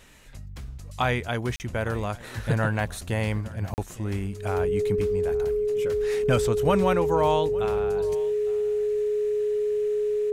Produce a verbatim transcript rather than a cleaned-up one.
I, I wish you better luck in our next game, and hopefully uh, you can beat me that time. Sure. No, so it's one one overall. Uh,